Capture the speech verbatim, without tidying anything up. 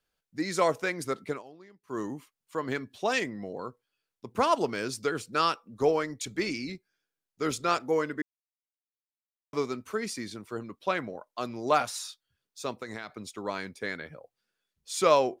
These are things that can only improve from him playing more. The problem is there's not going to be, there's not going to be other than preseason for him to play more unless something happens to Ryan Tannehill. So